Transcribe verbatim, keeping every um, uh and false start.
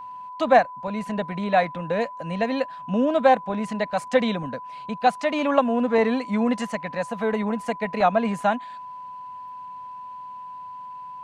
പത്ത് പേർ പോലീസിന്റെ പിടിയിലായിട്ടുണ്ട്. നിലവിൽ മൂന്ന് പേർ പോലീസിന്റെ കസ്റ്റഡിയിലുമുണ്ട്. ഈ കസ്റ്റഡിയിലുള്ള മൂന്ന് പേരിൽ യൂണിറ്റ് സെക്രട്ടറി എസ് എഫ് ഐയുടെ യൂണിറ്റ് സെക്രട്ടറി അമൽ ഹിസാൻ,